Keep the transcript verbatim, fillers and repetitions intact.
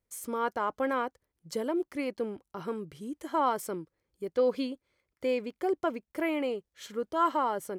अस्मात् आपणात् जलं क्रेतुम् अहं भीतः आसं, यतो हि ते विकल्पविक्रयणे श्रुताः आसन्।